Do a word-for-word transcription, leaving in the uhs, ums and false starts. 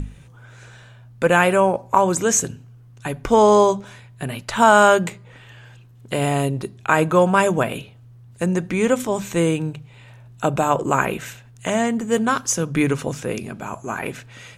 But I don't always listen. I pull and I tug and I go my way. And the beautiful thing about life and the not so beautiful thing about life